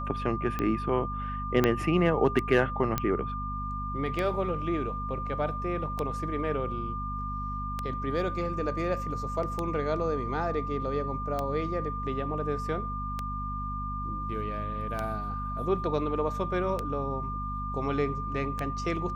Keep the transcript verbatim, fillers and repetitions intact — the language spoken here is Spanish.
adaptación que se hizo en el cine o te quedas con los libros? Me quedo con los libros, porque aparte los conocí primero. El, el primero, que es el de la piedra filosofal, fue un regalo de mi madre que lo había comprado ella, le, le llamó la atención. Yo ya era adulto cuando me lo pasó, pero lo, como le, le enganché el gusto